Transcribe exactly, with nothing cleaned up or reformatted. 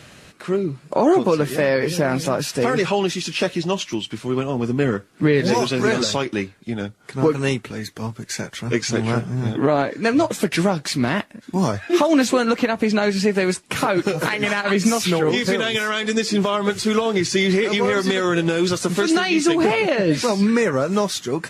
Crew. Horrible Caught affair, it, yeah, it sounds yeah. like, Steve. Apparently Holness used to check his nostrils before he went on with a mirror. Really? What? It was anything really? unsightly, you know. Can I have an E, please, Bob, et cetera. Et cetera. Yeah. Right. No, not for drugs, Matt. Why? Holness weren't looking up his nose to see if there was coke hanging out of his nostrils. You've been hanging around in this environment too long, you see. You hear, you hear a mirror and a nose, that's the first thing you think. Nasal hairs! Well, mirror, nostril,